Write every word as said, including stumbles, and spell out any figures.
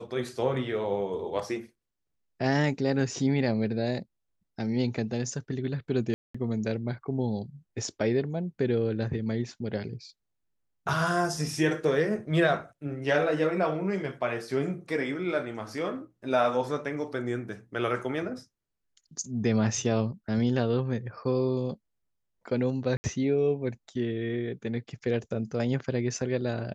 Toy Story o, o así. Ah, claro, sí, mira, en verdad, a mí me encantan estas películas, pero te voy a recomendar más como Spider-Man, pero las de Miles Morales. Ah, sí, cierto, ¿eh? Mira, ya, la, ya vi la uno y me pareció increíble la animación. La dos la tengo pendiente. ¿Me la recomiendas? Demasiado. A mí la dos me dejó con un vacío porque tener que esperar tantos años para que salga la,